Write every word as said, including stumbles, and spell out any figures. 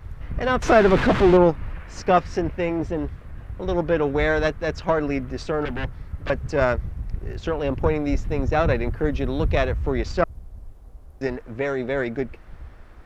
And outside of a couple little scuffs and things and a little bit of wear, that, that's hardly discernible. But uh, certainly I'm pointing these things out. I'd encourage you to look at it for yourself. It's in very, very good